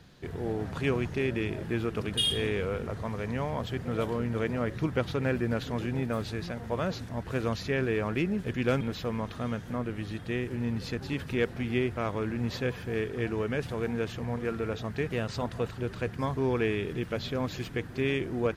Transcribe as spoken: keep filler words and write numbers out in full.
Aux priorités des, des autorités, c'est euh, la grande réunion. Ensuite, nous avons eu une réunion avec tout le personnel des Nations Unies dans ces cinq provinces, en présentiel et en ligne. Et puis là, nous sommes en train maintenant de visiter une initiative qui est appuyée par euh, l'UNICEF et, et l'O M S, l'Organisation mondiale de la santé, et un centre de traitement pour les, les patients suspectés ou atteints